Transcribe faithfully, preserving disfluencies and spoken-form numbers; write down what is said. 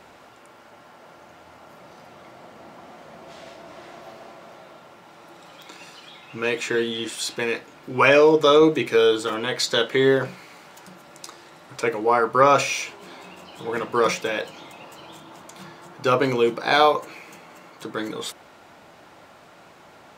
Make sure you spin it well though, because our next step here, we'll take a wire brush and we're going to brush that dubbing loop out to bring those